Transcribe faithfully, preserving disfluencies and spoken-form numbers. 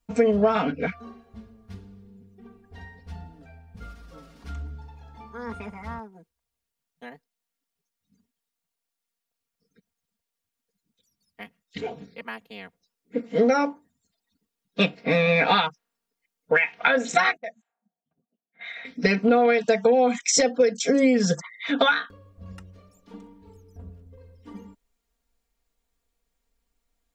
something wrong. Get back here. Nope. Oh, crap. I'm stuck. There's nowhere to go except for trees. Ah!